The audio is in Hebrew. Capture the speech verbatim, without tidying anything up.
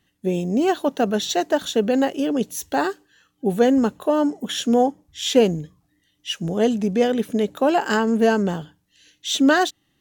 והניח אותה בשטח שבין העיר מצפה ובין מקום ושמו שן. שמואל דיבר לפני כל העם ואמר, שמע